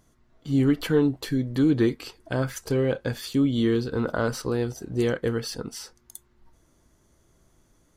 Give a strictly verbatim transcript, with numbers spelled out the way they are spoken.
He returned to Dudick after a few years and has lived there ever since.